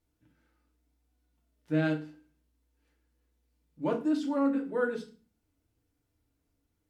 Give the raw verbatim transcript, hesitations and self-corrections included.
that what this word, word is